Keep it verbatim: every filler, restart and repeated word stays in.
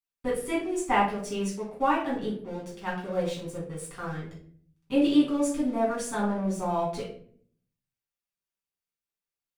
But Sidney's faculties were quite unequal to calculations of this kind, and Eagles could never summon resolve to